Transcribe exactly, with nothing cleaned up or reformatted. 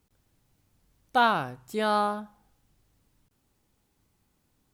大家